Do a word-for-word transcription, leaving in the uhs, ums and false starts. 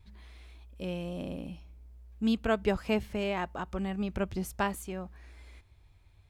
eh, mi propio jefe, a, a poner mi propio espacio.